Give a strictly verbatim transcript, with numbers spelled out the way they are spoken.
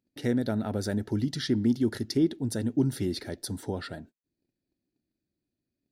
käme dann aber seine politische Mediokrität und seine Unfähigkeit zum Vorschein.